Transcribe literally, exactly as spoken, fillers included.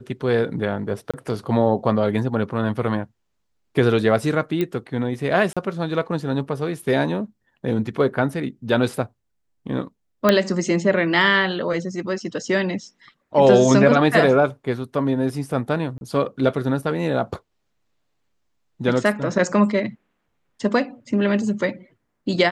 tipo de, de, de aspectos, como cuando alguien se muere por una enfermedad, que se lo lleva así rapidito, que uno dice, ah, esta persona yo la conocí el año pasado y este año le dio un tipo de cáncer y ya no está. You know. O la insuficiencia renal o ese tipo de situaciones. O Entonces un son cosas derrame feas. cerebral, que eso también es instantáneo. Eso, la persona está bien y la, ¡pac! Ya no Exacto, o está. sea, es como que se fue, simplemente se fue y ya.